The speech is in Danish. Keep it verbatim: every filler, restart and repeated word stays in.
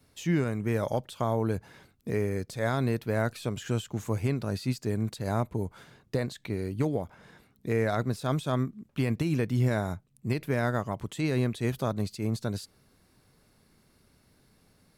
Syrien ved at optravle øh, terrornetværk, som så skulle forhindre i sidste ende terror på dansk øh, jord. Øh, Ahmed Samsam bliver en del af de her netværker, rapporterer hjem til efterretningstjenesterne.